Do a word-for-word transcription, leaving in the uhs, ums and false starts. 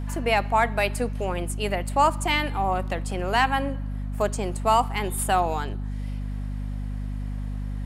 to be apart by two points, either twelve ten or thirteen eleven, fourteen twelve, and so on.